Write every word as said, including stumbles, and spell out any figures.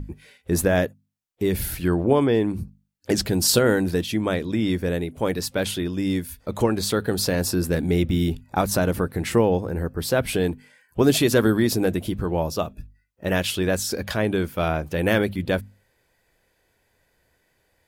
is that if your woman is concerned that you might leave at any point, especially leave according to circumstances that may be outside of her control and her perception, well, then she has every reason then to keep her walls up. And actually, that's a kind of uh, dynamic you definitely